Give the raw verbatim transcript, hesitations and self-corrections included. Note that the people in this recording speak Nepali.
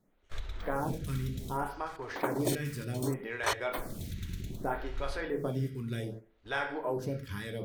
कान अनि आत्माको शरीरलाई जलाउने निर्णय गर्न ताकि कसैले पनि उनलाई लागु औषध खाएर